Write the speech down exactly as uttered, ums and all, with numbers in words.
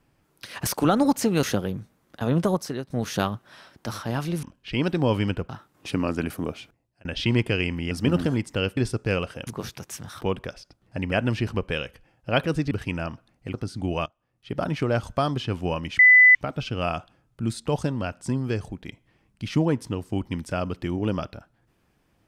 אז כולנו רוצים להיות שרים, אבל אם אתה רוצה להיות מאושר, אתה חייב לפגוש. שאם אתם אוהבים את הפ... שמה זה לפגוש? אנשים יקרים, יזמין אתכם להצטרף ולספר לכם. לפגוש את עצמך. פודקאסט. אני מיד נמשיך בפרק. רק רציתי בחינם, אלת הסגורה, שבה אני שולח פעם בשבוע משפט השראה, פלוס תוכן מעצים ואיכותי. קישור ההצטרפות נמצא בתיאור למטה.